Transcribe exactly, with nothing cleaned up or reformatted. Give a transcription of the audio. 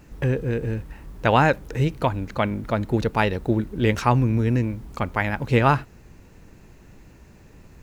เออเออเออแต่ว่าเฮ้ยก่อนก่อนก่อนกูจะไปเดี๋ยวกูเลี้ยงข้าวมึงมื้อนึงก่อนไปนะโอเคป่ะ